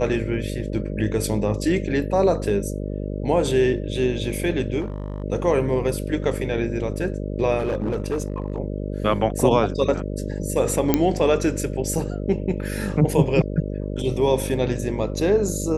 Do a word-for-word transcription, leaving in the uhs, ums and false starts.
tu as les objectifs de publication d'articles et tu as la thèse. Moi, j'ai, j'ai, j'ai fait les deux. D'accord? Il me reste plus qu'à finaliser la tête, la, la, la thèse, pardon. Ben, bon Ça me courage, monte à la déjà. tête. Ça, ça me monte à la tête, c'est pour ça. Enfin bref, je dois finaliser ma thèse.